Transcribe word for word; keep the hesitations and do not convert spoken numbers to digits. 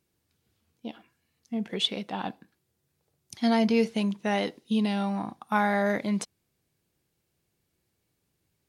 Yeah, I appreciate that. And I do think that, you know, our intention